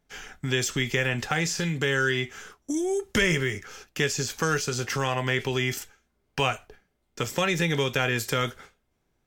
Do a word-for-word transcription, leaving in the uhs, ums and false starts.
this weekend, and Tyson Barrie, ooh, baby, gets his first as a Toronto Maple Leaf. But the funny thing about that is, Doug,